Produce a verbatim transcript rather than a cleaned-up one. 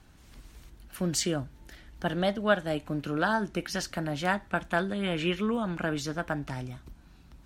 Funció: permet guardar i controlar el text escanejat per tal de llegir-lo amb revisor de pantalla.